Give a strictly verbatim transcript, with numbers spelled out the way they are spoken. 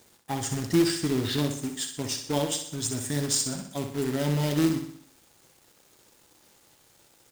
els motius filosòfics pels quals es defensa el programari.